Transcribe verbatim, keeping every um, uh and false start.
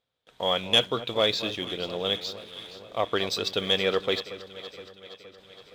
On network devices, you'll get it on the Linux operating system, many other places.